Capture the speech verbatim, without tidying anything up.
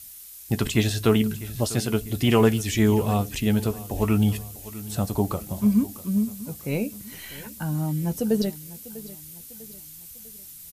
mně to přijde, že se to líbí, vlastně se do, do té role víc vžiju a přijde mi to pohodlný se na to koukat. No. Mm-hmm, mm-hmm, OK. Um, na co bys řekl?